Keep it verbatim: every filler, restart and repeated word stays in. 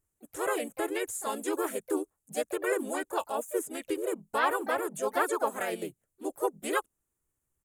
ଏଥର ଇଣ୍ଟରନେଟ୍ ସଂଯୋଗ ହେତୁ ଯେତେବେଳେ ମୁଁ ଏକ ଅଫିସ୍ ମିଟିଂରେ ବାରମ୍ବାର ଯୋଗାଯୋଗ ହରାଇଲି, ମୁଁ ଖୁବ୍ ବିରକ୍ତ